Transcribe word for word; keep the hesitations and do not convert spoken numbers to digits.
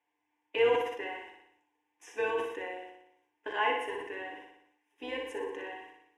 elfte, zwölfte, dreizehnte, vierzehnte,